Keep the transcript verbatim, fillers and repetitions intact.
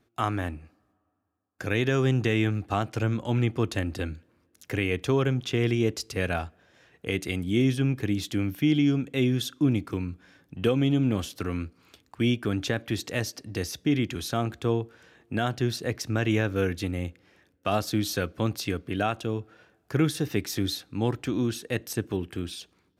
Amen. Credo in Deum Patrem omnipotentem, Creatorem caeli et terra, et in Iesum Christum Filium eius unicum, Dominum nostrum, qui conceptus est de Spiritu Sancto, natus ex Maria Virgine, passus ab Pontio Pilato, crucifixus, mortuus et sepultus,